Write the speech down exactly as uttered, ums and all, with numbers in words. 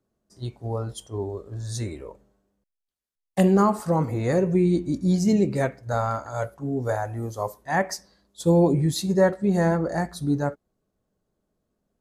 equals to zero. And now from here we easily get the uh, two values of x. So you see that we have x be the